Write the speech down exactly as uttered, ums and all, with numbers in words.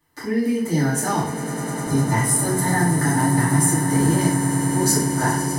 분리되어서 낯선 사람과 만났을 때의 모습과